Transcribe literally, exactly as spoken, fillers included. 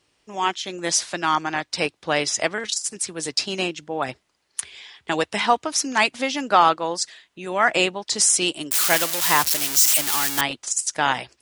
watching this phenomena take place ever since he was a teenage boy. Now, with the help of some night vision goggles, you are able to see incredible happenings in our night sky.